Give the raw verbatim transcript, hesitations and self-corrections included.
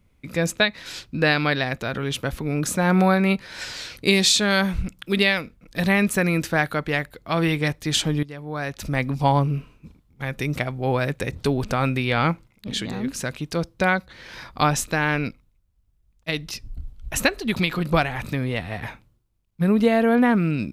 kezdtek, de majd lehet arról is be fogunk számolni. És uh, ugye rendszerint felkapják a véget is, hogy ugye volt, meg van, hát inkább volt egy Tóth Andia, és igen. Ugye ők szakítottak. Aztán egy, ezt nem tudjuk még, hogy barátnője-e. Mert ugye erről nem